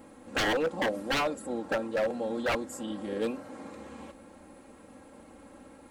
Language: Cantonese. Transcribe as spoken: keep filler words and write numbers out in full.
港銅灣附近有無幼稚園？